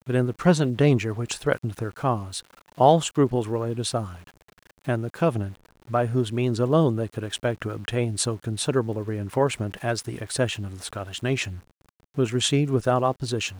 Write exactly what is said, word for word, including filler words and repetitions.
but in the present danger which threatened their cause, all scruples were laid aside, and the covenant, by whose means alone they could expect to obtain so considerable a reinforcement as the accession of the Scottish nation, was received without opposition,